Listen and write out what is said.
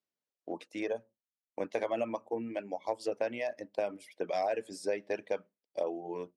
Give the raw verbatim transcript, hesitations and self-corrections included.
وكتيرة، وأنت كمان لمّا تكون من محافظة تانية، أنت مش بتبقى عارف إزاي تركب أو